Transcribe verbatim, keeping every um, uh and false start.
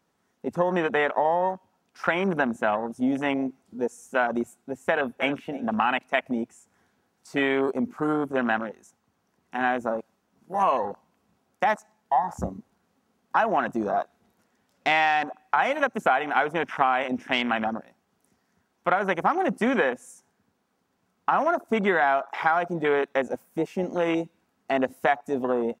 They told me that they had all trained themselves using this, uh, these, this set of ancient mnemonic techniques to improve their memories. And I was like, whoa, that's awesome. I want to do that. And I ended up deciding that I was going to try and train my memory. But I was like, if I'm going to do this, I want to figure out how I can do it as efficiently and effectively